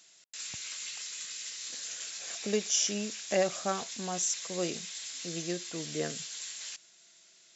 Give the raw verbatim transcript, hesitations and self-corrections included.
включи эхо москвы в ютубе